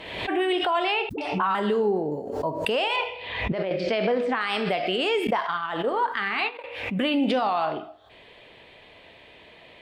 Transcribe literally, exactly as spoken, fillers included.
What we will call it? Aloo. Okay. The vegetables rhyme, that is the aloo and brinjal.